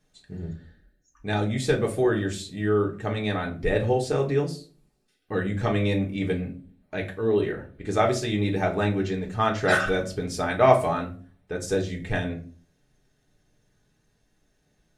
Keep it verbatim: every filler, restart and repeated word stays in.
Mm-hmm. Now, you said before you're you're coming in on dead wholesale deals, or are you coming in even like earlier? Because obviously you need to have language in the contract that's been signed off on that says you can